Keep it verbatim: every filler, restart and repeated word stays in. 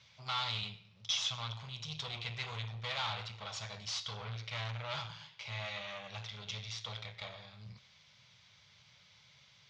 Ormai ci sono alcuni titoli che devo recuperare, tipo la saga di Stalker, che è la trilogia di Stalker che